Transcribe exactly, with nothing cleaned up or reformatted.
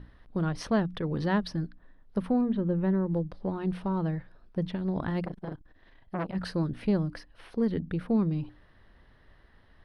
When I slept or was absent, the forms of the venerable blind father, the gentle Agatha, and the excellent Felix flitted before me.